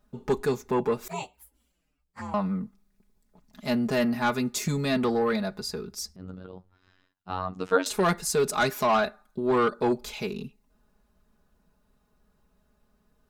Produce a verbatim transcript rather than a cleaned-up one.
Book of Boba Fett. Um, and then having two Mandalorian episodes in the middle. Um, the first four episodes I thought were okay.